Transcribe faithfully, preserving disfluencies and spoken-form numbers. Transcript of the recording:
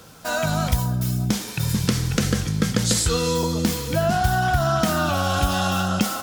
So love.